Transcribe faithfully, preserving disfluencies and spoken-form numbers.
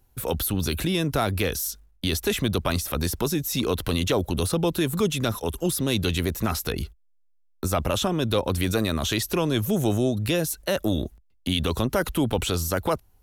W obsłudze klienta G E S. Jesteśmy do Państwa dyspozycji od poniedziałku do soboty w godzinach od ósmej do dziewiętnastej. Zapraszamy do odwiedzenia naszej strony w w w kropka g e s kropka e u i do kontaktu poprzez zakładkę